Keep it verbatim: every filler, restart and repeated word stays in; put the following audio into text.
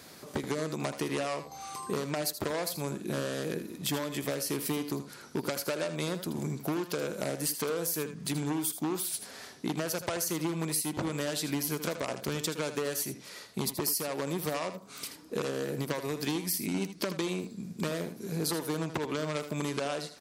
pegando o material é, mais próximo é, de onde vai ser feito o cascalhamento, encurta a distância, diminui os custos, e nessa parceria o município, né, agiliza o trabalho. Então a gente agradece em especial o Anivaldo, é, Anivaldo Rodrigues, e também, né, resolvendo um problema da comunidade